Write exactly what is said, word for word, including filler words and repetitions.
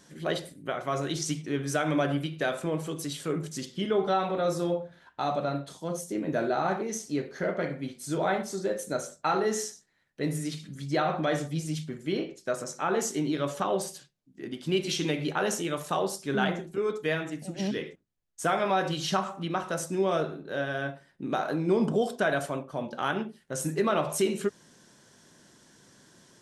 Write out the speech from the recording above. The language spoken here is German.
vielleicht, was weiß ich, sagen wir mal, die wiegt da fünfundvierzig, fünfzig Kilogramm oder so, aber dann trotzdem in der Lage ist, ihr Körpergewicht so einzusetzen, dass alles, wenn sie sich, wie die Art und Weise, wie sie sich bewegt, dass das alles in ihre Faust, die kinetische Energie, alles in ihre Faust geleitet mhm. wird, während sie mhm. zuschlägt. Sagen wir mal, die schafft, die macht das nur, äh, nur ein Bruchteil davon kommt an. Das sind immer noch zehn, fünfzehn